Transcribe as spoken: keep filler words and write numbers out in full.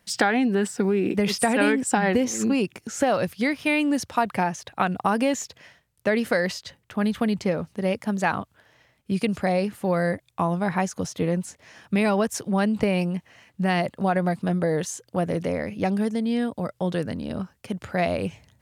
starting this week. They're it's starting so this week. So if you're hearing this podcast on August thirty-first, twenty twenty-two, the day it comes out, you can pray for all of our high school students. Meryl, what's one thing that Watermark members, whether they're younger than you or older than you, could pray